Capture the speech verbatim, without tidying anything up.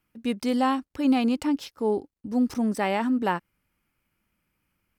बिब्दिला फैनायनि थांखिखौ बुंफ्रुं जाया होमब्ला.